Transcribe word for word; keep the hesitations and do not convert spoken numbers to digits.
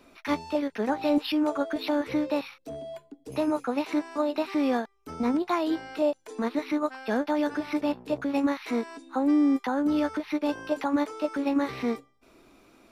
使ってるプロ選手もごく少数です。でもこれすっごいですよ。何がいいって、まずすごくちょうどよく滑ってくれます。本当によく滑って止まってくれます。